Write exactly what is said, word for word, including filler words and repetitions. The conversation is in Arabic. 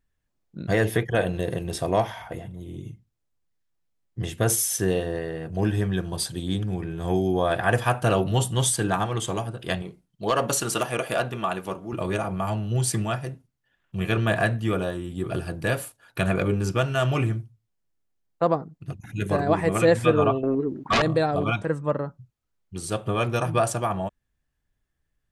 هي الفكرة ان ان صلاح يعني مش بس آه، ملهم للمصريين، واللي هو عارف حتى لو نص نص اللي عمله صلاح ده، يعني مجرد بس ان صلاح يروح يقدم مع ليفربول او يلعب معاهم موسم واحد من غير ما يأدي ولا يبقى الهداف، كان هيبقى بالنسبة لنا ملهم. طبعا. ده راح انت ليفربول، ما واحد بالك بقى سافر ده راح. وحاليا اه بيلعب ما بالك، محترف بره. بالظبط، ما بالك ده راح بقى سبع مواسم